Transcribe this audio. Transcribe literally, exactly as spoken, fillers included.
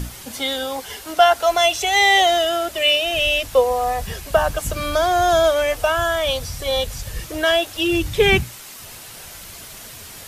two, buckle my shoe, three, four, buckle some more, five, six, Nike kick.